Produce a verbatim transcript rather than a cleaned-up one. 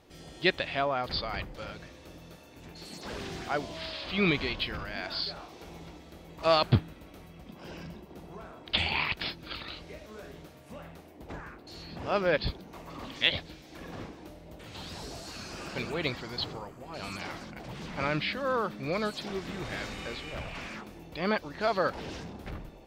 Get the hell outside, Bug. I will fumigate your ass. Up. Cat. Love it. Eh. Been waiting for this for a while now, and I'm sure one or two of you have as well. Damn it, recover!